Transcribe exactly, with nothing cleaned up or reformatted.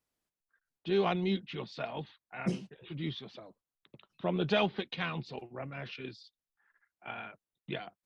Do unmute yourself and introduce yourself. From the Delphic Council, Ramesh is, uh, yeah,